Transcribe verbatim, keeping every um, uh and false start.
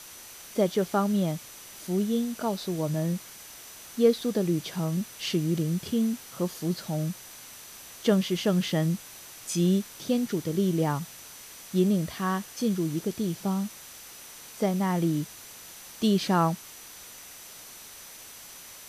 在这方面，福音告诉我们，耶稣的旅程始于聆听和服从，正是圣神即天主的力量引领他进入一个地方，在那里，地上